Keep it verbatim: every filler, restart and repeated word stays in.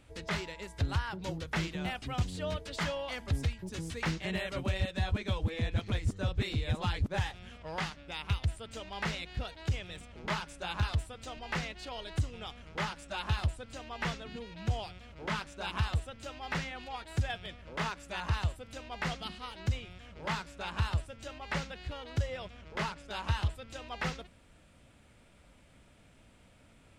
The Jada is the live motivator. And from shore to shore, and from sea to sea, and everywhere that we go, we're the place to be. It's like that. Rock the house until my man Cut Chemist rocks the house. Until my man Charlie Tuna rocks the house. Until my mother Ruth Mark rocks the house. Until my man Mark Seven rocks the house. Until my brother Hot Knee rocks the house. Until my brother Khalil rocks the house. Until my brother